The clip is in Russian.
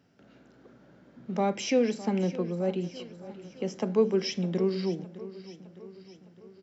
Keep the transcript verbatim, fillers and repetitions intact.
вообще уже со мной поговорить я с тобой больше не дружу